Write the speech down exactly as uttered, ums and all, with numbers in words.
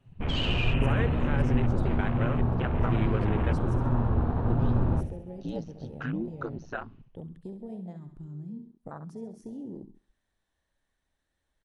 Brian has an interesting background. He was an investment. Il est si clou comme ça. Don't give way now, Polly. Bronzy will see you.